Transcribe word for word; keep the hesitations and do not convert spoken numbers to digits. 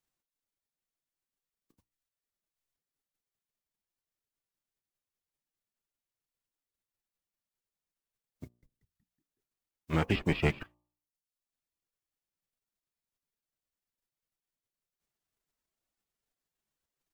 ما فيش مشاكل.